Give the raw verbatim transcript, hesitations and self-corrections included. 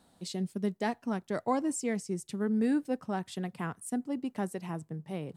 for the debt collector or the C R Cs to remove the collection account simply because it has been paid.